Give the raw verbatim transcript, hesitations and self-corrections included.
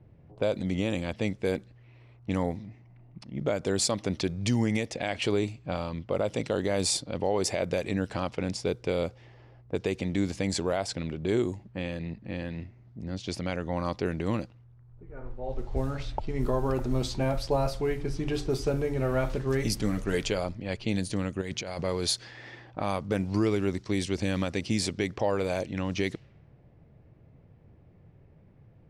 that in the beginning. I think that, you know, you bet there's something to doing it, actually. Um, but I think our guys have always had that inner confidence that uh, that they can do the things that we're asking them to do, and and you know, it's just a matter of going out there and doing it. I think out of all the corners, Keenan Garber had the most snaps last week. Is he just ascending at a rapid rate? He's doing a great job. Yeah, Keenan's doing a great job. I was uh, been really, really pleased with him. I think he's a big part of that. You know, Jacob